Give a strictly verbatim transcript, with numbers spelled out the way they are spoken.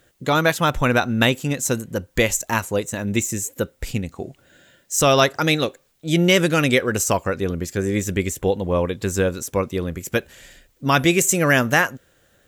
going back to my point about making it so that the best athletes, and this is the pinnacle. So, like, I mean, look, you're never going to get rid of soccer at the Olympics because it is the biggest sport in the world. It deserves its spot at the Olympics. But my biggest thing around that,